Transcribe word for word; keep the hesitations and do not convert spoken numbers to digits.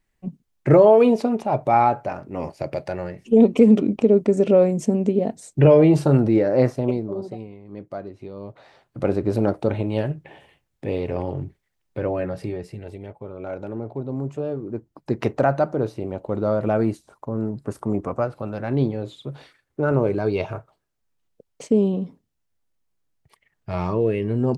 Robinson Zapata. No, Zapata no es. Creo que, creo que es Robinson Díaz. Robinson Díaz, ese mismo, sí, Segura. me pareció, me parece que es un actor genial, pero, pero bueno, sí, vecino, sí me acuerdo. La verdad no me acuerdo mucho de, de, de qué trata, pero sí me acuerdo haberla visto con, pues, con mis papás cuando era niño. Es una novela vieja. Sí. Ah, bueno, no,